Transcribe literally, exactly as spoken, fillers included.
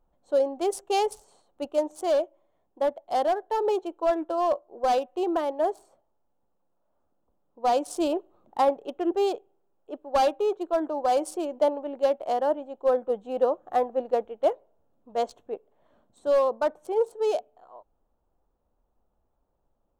So, in this case we can say that error term is equal to y t minus y c, and it will be, if y t is equal to y c, then we will get error is equal to zero and we will get it a best fit. So, but since we